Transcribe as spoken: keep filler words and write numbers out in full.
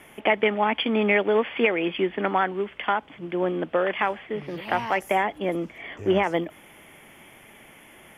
Like I've been watching in your little series, using them on rooftops and doing the birdhouses and yes. stuff like that. And yes. we have an